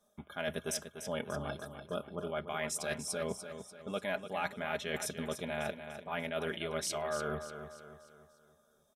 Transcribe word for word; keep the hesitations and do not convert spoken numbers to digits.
I'm kind of at this point where I'm like, what, what do I buy instead? And so I've been looking at Black Magics. I've been looking at buying another E O S R.